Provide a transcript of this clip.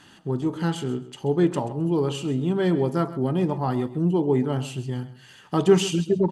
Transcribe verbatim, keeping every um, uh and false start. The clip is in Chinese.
我就开始筹备找工作的事宜，因为我在国内的话也工作过一段时间，啊，就实习过